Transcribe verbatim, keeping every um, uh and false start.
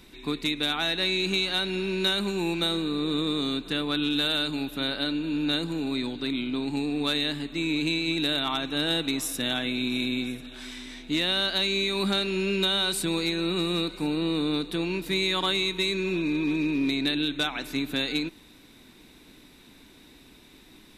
كتب عليه أنه من تولاه فأنه يضله ويهديه إلى عذاب السعير. يا أيها الناس إن كنتم في ريب من البعث فإن